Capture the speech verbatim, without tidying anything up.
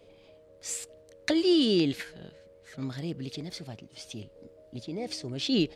قليل في المغرب اللي تينافسوا في هذا الستيل، اللي تينافسوا ماشي